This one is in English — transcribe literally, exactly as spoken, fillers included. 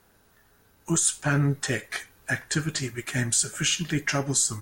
Uspantek activity became sufficiently troublesome